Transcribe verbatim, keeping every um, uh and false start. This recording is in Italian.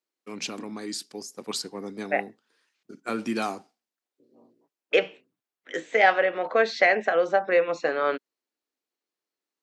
non ci avrò mai risposta, forse quando andiamo Beh. al di là. E se avremo coscienza lo sapremo, se non